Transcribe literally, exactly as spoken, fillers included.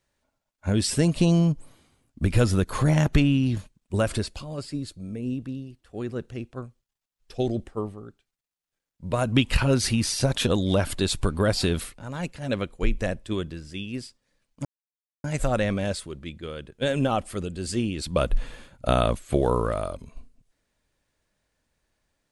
I was thinking because of the crappy leftist policies, maybe toilet paper, total pervert. But because he's such a leftist progressive, and I kind of equate that to a disease, I thought M S would be good. Not for the disease, but uh, for um,